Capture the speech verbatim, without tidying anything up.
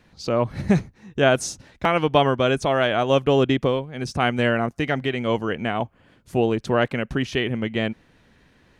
So, yeah, it's kind of a bummer, but it's all right. I loved Oladipo and his time there, and I think I'm getting over it now fully to where I can appreciate him again.